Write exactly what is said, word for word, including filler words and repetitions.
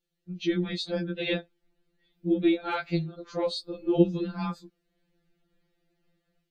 Due west over there will be arcing across the northern half